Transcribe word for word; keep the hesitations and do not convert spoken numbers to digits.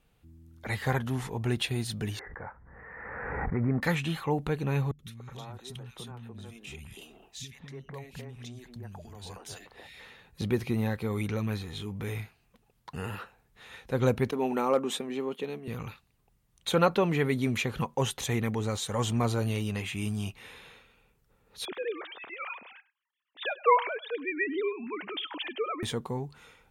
Richardův obličej zblízka. Vidím každý chloupek na jeho tváři ve stonásobném zvětšení. Světlouké hříví jako unovace. Zbytky nějakého jídla mezi zuby. Takhle pitomou náladu jsem v životě neměl. Co na tom, že vidím všechno ostřej nebo zas rozmazaněji než jiní? Co tedy vlastně dělám? Za tohle jsem vyvěděl možnost zkusit to na vysokou